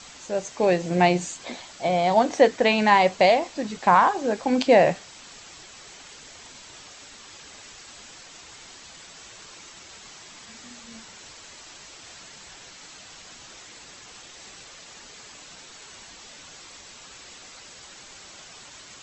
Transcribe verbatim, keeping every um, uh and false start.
essas coisas, mas é, onde você treina é perto de casa? Como que é?